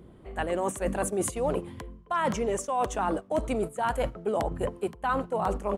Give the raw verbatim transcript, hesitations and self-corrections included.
dalle nostre trasmissioni, pagine social ottimizzate, blog e tanto altro